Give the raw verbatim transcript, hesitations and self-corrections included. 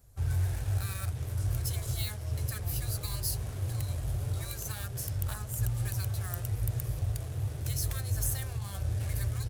putting here little fuse guns to use that as a presenter. This one is the same one with a